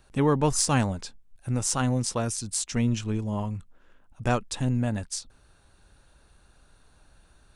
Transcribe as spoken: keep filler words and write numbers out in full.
They were both silent, and the silence lasted strangely long, about ten minutes.